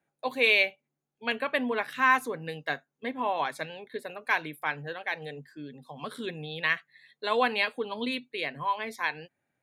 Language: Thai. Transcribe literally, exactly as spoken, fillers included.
โอเค มันก็เป็นมูลค่าส่วนหนึ่ง แต่ไม่พออะ ฉัน คือฉันต้องการ refund ฉันต้องการเงินคืนของเมื่อคืนนี้นะ แล้ววันเนี้ยคุณต้องรีบเปลี่ยนห้องให้ฉัน